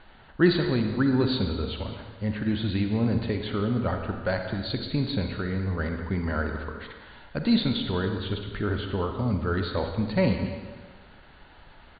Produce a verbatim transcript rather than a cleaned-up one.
Recently, re-listen to this one. Introduces Evelyn and takes her and the Doctor back to the sixteenth century in the reign of Queen Mary the First. A decent story that's just a pure historical and very self-contained.